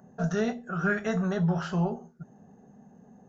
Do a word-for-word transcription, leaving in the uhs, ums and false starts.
D rue Edmé Boursault,